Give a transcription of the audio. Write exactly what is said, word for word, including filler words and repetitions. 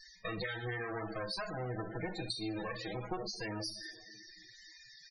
And down here in one five seven, we have a predicted T that actually includes things